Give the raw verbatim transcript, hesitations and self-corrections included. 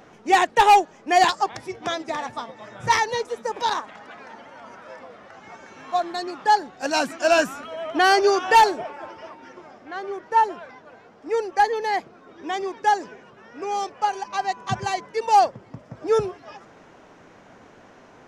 yaa taxaw na yaa ëpp fit Mame Diarra Fam ça n'existe pas kon nañu dal hélas hélas nañu dal nañu dal ñun dañu ne nañu dal nous on parle avec Ablaye Timbo ñun